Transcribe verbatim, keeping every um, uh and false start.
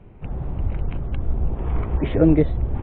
Fish on guys.